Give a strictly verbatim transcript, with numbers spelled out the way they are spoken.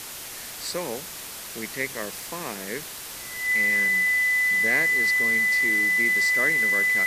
So we take our five, and that is going to be the starting of our calculation.